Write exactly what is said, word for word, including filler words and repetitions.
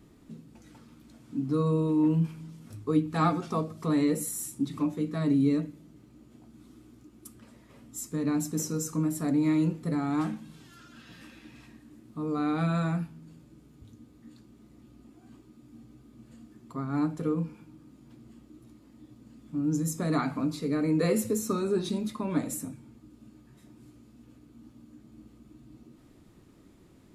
do oitavo Top Class de confeitaria. Esperar as pessoas começarem a entrar. Olá. Quatro. Vamos esperar. Quando chegarem dez pessoas, a gente começa.